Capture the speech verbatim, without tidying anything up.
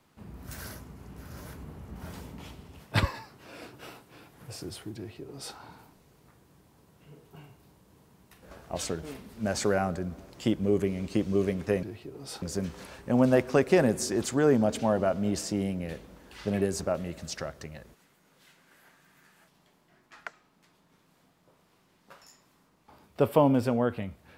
This is ridiculous. I'll sort of mess around and keep moving and keep moving things. And, and when they click in, it's, it's really much more about me seeing it than it is about me constructing it. The foam isn't working.